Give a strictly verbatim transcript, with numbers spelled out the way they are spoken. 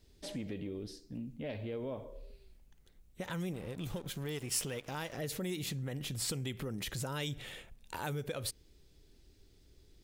videos, and yeah, here we are. Yeah, I mean, it looks really slick. I, it's funny that you should mention Sunday brunch, because I, I'm a bit obsessed